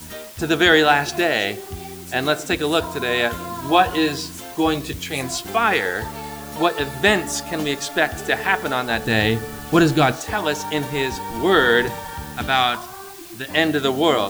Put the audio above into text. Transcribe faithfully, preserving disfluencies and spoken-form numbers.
to the very last day. And let's take a look today at what is going to transpire. What events can we expect to happen on that day? What does God tell us in His Word about the end of the world?